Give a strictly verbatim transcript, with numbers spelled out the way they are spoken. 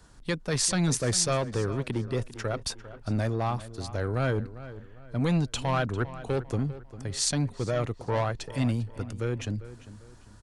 Yet they sang as they sailed their rickety death traps, and they laughed as they rowed. And when the tide rip caught them, they sank without a cry to any but the Virgin.